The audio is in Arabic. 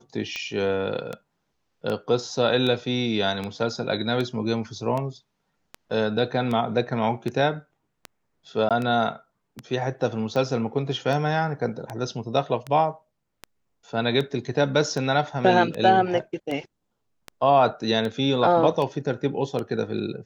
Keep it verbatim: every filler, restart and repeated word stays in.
شفتش آه، آه، قصة إلا في يعني مسلسل أجنبي اسمه جيم اوف ثرونز. ده كان مع ده كان معه كتاب. فأنا في حتة في المسلسل ما كنتش فاهمها، يعني كانت الأحداث متداخلة في بعض، فأنا جبت الكتاب بس إن أنا أفهم ال... فهمتها من ال... الكتاب. اه يعني في اه لخبطة وفي ترتيب أسر كده في ال...